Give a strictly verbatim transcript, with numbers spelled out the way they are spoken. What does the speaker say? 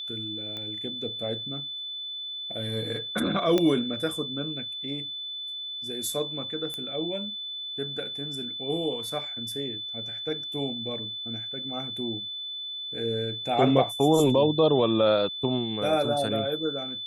ال- الكبدة بتاعتنا. آه، أول ما تاخد منك إيه زي صدمة كده في الأول، تبدأ تنزل. أوه صح، نسيت، هتحتاج توم برضه، هنحتاج معاها توم. آه، بتاع توم أربع مطحون فصوص توم. بودر ولا توم لا توم لا سليم؟ لا، ابعد عن